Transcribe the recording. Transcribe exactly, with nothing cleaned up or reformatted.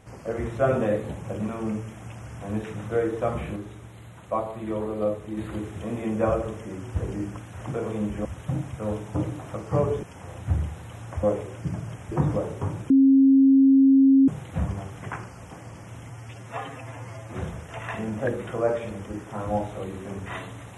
every Sunday at noon, and this is very sumptuous Bhakti Yoga Love Feast with Indian delicacies that we really enjoy. So approach it this way. And in type of collection at this time also you can